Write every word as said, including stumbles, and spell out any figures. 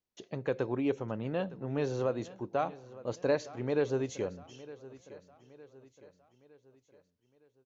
En categoria femenina només es va disputar les tres primeres edicions.